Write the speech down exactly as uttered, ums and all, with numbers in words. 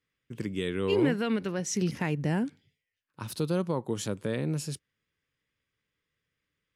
Τριγκερού. Είμαι εδώ με τον Βασίλη Χάιντα. Αυτό τώρα που ακούσατε, να σας